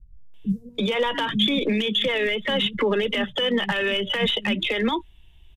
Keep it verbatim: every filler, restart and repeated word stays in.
Il y a la partie métier A E S H pour les personnes A E S H actuellement.